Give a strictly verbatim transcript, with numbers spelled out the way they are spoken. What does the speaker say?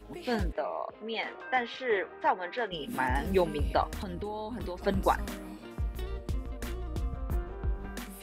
份的面，但是在我们这里蛮有名的，很多很多分馆。